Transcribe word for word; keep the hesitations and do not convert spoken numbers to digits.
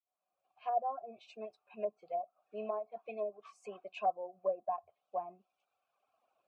Had our instruments permitted it, we might have been able to see the trouble way back when.